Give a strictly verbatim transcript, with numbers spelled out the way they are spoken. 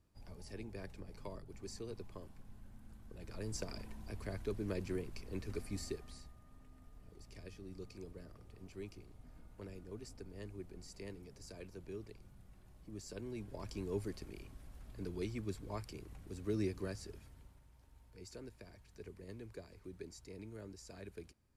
I was heading back to my car, which was still at the pump. When I got inside, I cracked open my drink and took a few sips. I was casually looking around and drinking when I noticed the man who had been standing at the side of the building. He was suddenly walking over to me, and the way he was walking was really aggressive. Based on the fact that a random guy who had been standing around the side of a